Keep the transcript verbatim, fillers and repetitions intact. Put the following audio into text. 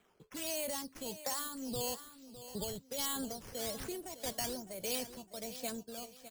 quieran, quitando, golpeándose, sin respetar los derechos, por ejemplo.